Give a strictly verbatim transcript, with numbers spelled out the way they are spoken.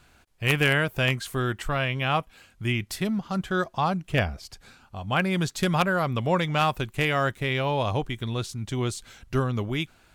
Hey there, thanks for trying out the Tim Hunter Oddcast. Uh, my name is Tim Hunter. I'm the Morning Mouth at K R K O. I hope you can listen to us during the week.